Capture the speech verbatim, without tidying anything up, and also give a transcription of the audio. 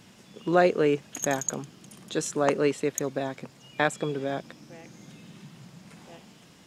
lightly back them. Just lightly, see if he'll back. Ask him to back.